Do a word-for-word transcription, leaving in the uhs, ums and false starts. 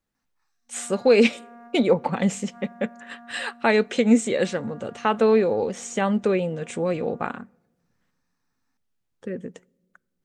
词汇有关系，还有拼写什么的，它都有相对应的桌游吧？对对对。